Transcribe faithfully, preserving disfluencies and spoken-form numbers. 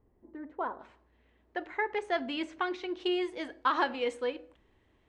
through twelve. The purpose of these function keys is obviously